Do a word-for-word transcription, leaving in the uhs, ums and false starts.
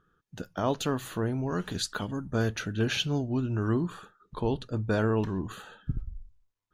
The altar framework is covered by a traditional wooden roof called a barrel roof.